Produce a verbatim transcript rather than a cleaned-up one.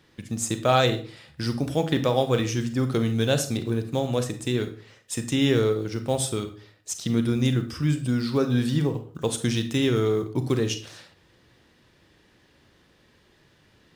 que tu ne sais pas. Et je comprends que les parents voient les jeux vidéo comme une menace, mais honnêtement, moi, c'était, euh, c'était euh, je pense, euh, ce qui me donnait le plus de joie de vivre lorsque j'étais euh, au collège.